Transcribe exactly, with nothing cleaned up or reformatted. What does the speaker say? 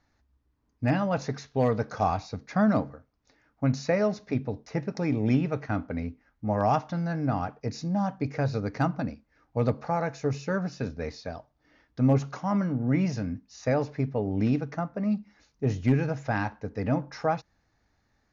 Now let's explore the costs of turnover. When salespeople typically leave a company, more often than not, it's not because of the company or the products or services they sell. The most common reason salespeople leave a company is due to the fact that they don't trust